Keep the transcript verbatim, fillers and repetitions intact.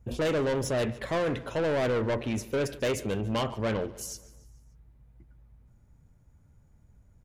and played alongside current Colorado Rockies first baseman Mark Reynolds.